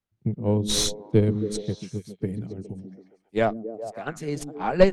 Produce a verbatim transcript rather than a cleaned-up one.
Aus dem Sketches Bane Album. Ja, das Ganze ist alles